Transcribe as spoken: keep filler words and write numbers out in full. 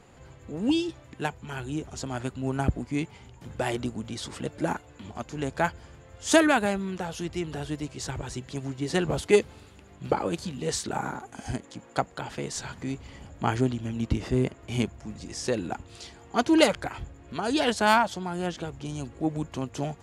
Oui, la marié ensemble avec Mona pour que bail des goûts des soufflettes là. En tous les cas, seul bagage m'ta souhaité, m'ta souhaité que ça passe bien pour Gisèle parce que bah ouais qui laisse là qui cap café ça que Major lui-même il était fait pour Gisèle là. En tous les cas, mariage ça, son mariage qui a gagné un gros bout de tonton